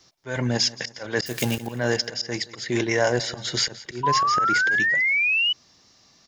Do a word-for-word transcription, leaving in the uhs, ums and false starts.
Vermes establece que ninguna de estas seis posibilidades son susceptibles de ser históricas.